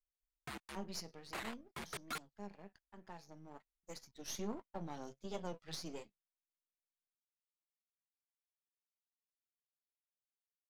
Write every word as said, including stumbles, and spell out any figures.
El vicepresident assumia el càrrec en cas de mort, destitució o malaltia del president.